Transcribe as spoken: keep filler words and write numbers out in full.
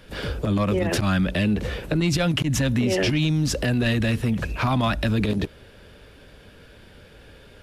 a lot of yeah. the time. And and these young kids have these yeah. dreams, and they, they think, how am I ever going to